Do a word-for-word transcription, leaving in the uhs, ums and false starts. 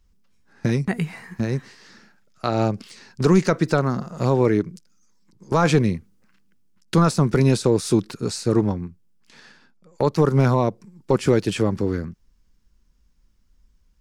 Hej? Hej. Hej. A druhý kapitán hovorí, vážený, tu nás som priniesol súd s rumom. Otvorme ho a počúvajte, čo vám poviem.